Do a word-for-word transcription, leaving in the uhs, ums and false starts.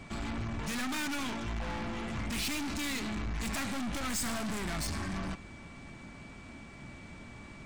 de la mano de gente que está con todas esas banderas.